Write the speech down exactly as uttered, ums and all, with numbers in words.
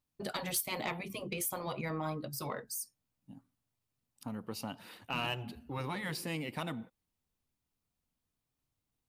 to understand everything based on what your mind absorbs. Yeah, one hundred percent. And with what you're saying, it kind of